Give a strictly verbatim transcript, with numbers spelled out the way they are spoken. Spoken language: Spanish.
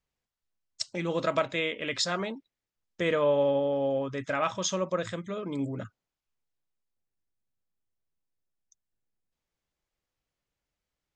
y luego otra parte el examen, pero de trabajo solo, por ejemplo, ninguna.